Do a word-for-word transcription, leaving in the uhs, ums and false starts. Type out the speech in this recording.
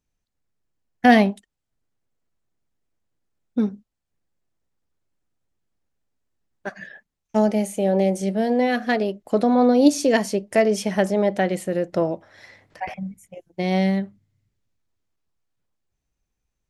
はい。うん。あ、そうですよね。自分のやはり子供の意思がしっかりし始めたりすると大変ですよね。